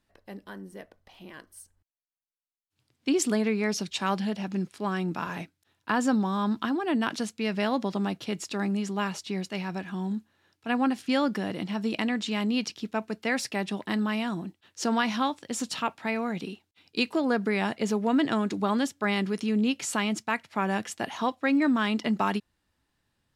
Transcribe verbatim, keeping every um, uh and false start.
and unzip pants. These later years of childhood have been flying by. As a mom, I want to not just be available to my kids during these last years they have at home, but I want to feel good and have the energy I need to keep up with their schedule and my own. So my health is a top priority. Equilibria is a woman-owned wellness brand with unique science-backed products that help bring your mind and body